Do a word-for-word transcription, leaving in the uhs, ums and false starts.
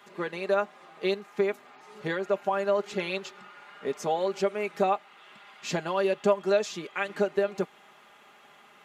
Grenada in fifth. Here's the final change. It's all Jamaica. Shania Douglas, she anchored them to